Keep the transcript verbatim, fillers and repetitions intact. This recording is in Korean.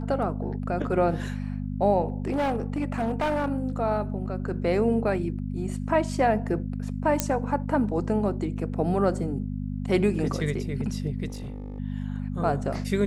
하더라고. 그러니까 그런 어 그냥 되게 당당함과 뭔가 그 매움과 이, 이 스파이시한 그 스파이시하고 핫한 모든 것들이 이렇게 버무러진 대륙인 그치, 거지. 그치, 그치, 그치. 어, 맞아. 지금